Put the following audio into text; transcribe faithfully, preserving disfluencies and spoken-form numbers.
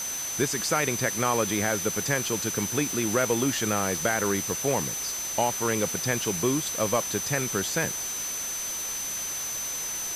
This exciting technology has the potential to completely revolutionize battery performance, offering a potential boost of up to ten percent.